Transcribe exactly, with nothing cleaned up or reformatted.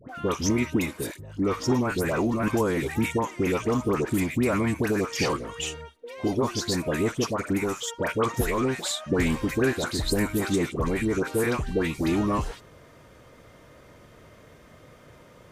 dos mil quince. Los Pumas de la UNAM fue el equipo que lo compró definitivamente de los Cholos. Jugó sesenta y ocho partidos, catorce goles, veintitrés asistencias y el promedio de cero punto veintiuno.